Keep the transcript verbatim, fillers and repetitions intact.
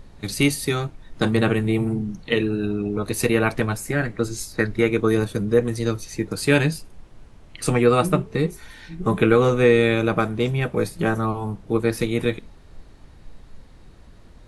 ejercicio. También aprendí el, lo que sería el arte marcial, entonces sentía que podía defenderme en ciertas situaciones. Eso me ayudó bastante, aunque luego de la pandemia pues ya no pude seguir